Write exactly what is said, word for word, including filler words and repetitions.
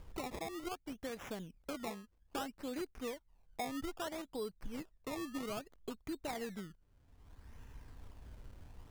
Cassandra Pietersen এবং তার চরিত্র অন্ধকারের কর্ত্রী এলভিরার একটি প্যারোডি।